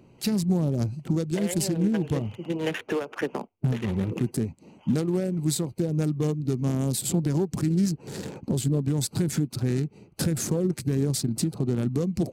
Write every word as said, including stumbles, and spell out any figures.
quinze mois là, tout va bien, il fait ses nuits ou pas? Je suis une lefto à présent. Ah bon, bah, écoutez, Nolwenn, vous sortez un album demain, ce sont des reprises dans une ambiance très feutrée, très folk, d'ailleurs c'est le titre de l'album. Pourquoi